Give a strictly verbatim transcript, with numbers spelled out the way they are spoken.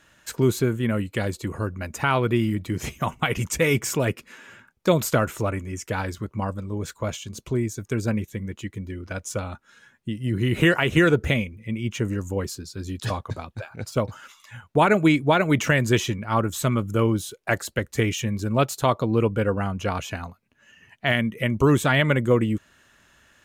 exclusive. You know, you guys do Herd Mentality. You do the Almighty Takes. Like, don't start flooding these guys with Marvin Lewis questions, please. If there's anything that you can do, that's uh, you, you hear. I hear the pain in each of your voices as you talk about that. So, why don't we why don't we transition out of some of those expectations and let's talk a little bit around Josh Allen. And and Bruce, I am going to go to you.